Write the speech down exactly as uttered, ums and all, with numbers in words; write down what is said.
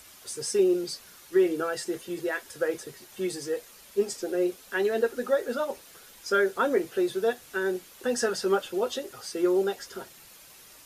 the seams really nicely if you use the activator, because it fuses it instantly and you end up with a great result. So I'm really pleased with it, and thanks ever so much for watching. I'll see you all next time.